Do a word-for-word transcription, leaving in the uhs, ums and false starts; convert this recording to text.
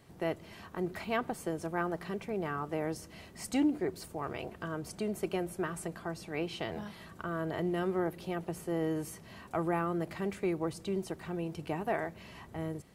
That on campuses around the country now, there's student groups forming, um, Students Against Mass Incarceration, yeah. on a number of campuses around the country where students are coming together. And